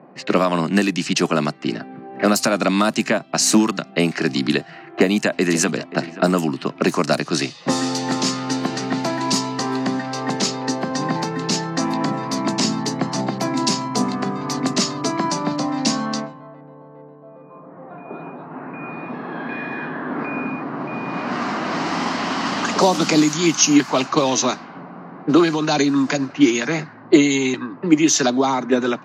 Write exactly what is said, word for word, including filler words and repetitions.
si trovavano nell'edificio quella mattina. È una storia drammatica, assurda e incredibile che Anita ed Elisabetta hanno voluto ricordare così. Ricordo che alle dieci e qualcosa dovevo andare in un cantiere e mi disse la guardia della